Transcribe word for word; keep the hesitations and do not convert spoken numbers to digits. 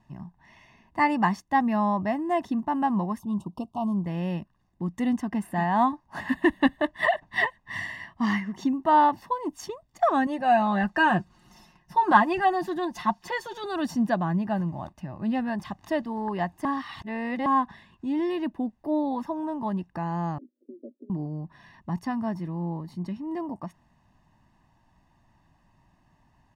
딸이 맛있다며 맨날 김밥만 먹었으면 좋겠다는데 못 들은 척 했어요. 와, 이거 김밥 손이 진짜 많이 가요. 약간 손 많이 가는 수준, 잡채 수준으로 진짜 많이 가는 것 같아요. 왜냐면 잡채도 야채를 일일이 볶고 섞는 거니까 뭐 마찬가지로 진짜 힘든 것 같습니다.